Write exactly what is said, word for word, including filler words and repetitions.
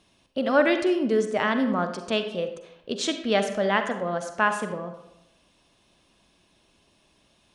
In order to induce the animal to take it, it should be as palatable as possible.